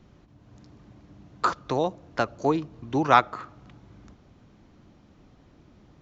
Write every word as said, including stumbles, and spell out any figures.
кто такой дурак